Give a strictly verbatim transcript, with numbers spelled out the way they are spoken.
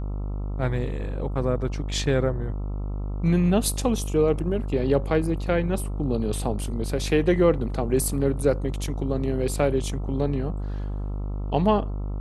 Hani o kadar da çok işe yaramıyor. N- Nasıl çalıştırıyorlar bilmiyorum ki ya. Yapay zekayı nasıl kullanıyor Samsung? Mesela şeyde gördüm, tam resimleri düzeltmek için kullanıyor vesaire için kullanıyor. Ama